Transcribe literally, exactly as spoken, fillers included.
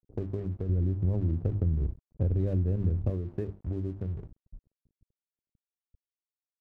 Esteko imperialismoa bultzatzen du, herrialdeen desjabetze burutzen du.